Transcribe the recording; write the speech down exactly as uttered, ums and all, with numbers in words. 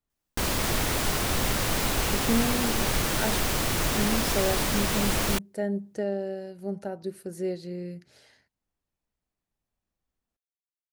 Porque não, acho que, não sei, acho que não tenho assim tanta vontade de o fazer. eh,